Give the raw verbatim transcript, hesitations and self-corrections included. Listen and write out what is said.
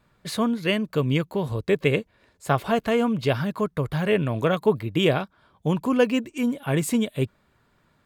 ᱥᱚᱱ ᱨᱮᱱ ᱠᱟᱹᱢᱤᱭᱟᱹ ᱠᱚ ᱦᱚᱛᱮᱛᱮ ᱥᱟᱯᱷᱟᱭ ᱛᱟᱭᱚᱢ ᱡᱟᱦᱟᱸᱭ ᱠᱚ ᱴᱚᱴᱷᱟ ᱨᱮ ᱱᱚᱝᱨᱟ ᱠᱚ ᱜᱤᱰᱤᱭᱟ ᱩᱱᱠᱩ ᱞᱟᱹᱜᱤᱫ ᱤᱧ ᱟᱹᱲᱤᱥᱤᱧ ᱟᱹᱭᱠᱟᱹᱣᱟ ᱾